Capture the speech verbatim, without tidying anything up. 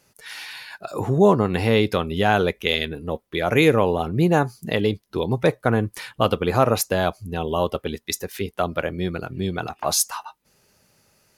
Huonon heiton jälkeen noppia riirollaan minä, eli Tuomo Pekkanen, lautapeliharrastaja ja lautapelit piste fi Tampereen myymälän myymälä vastaava.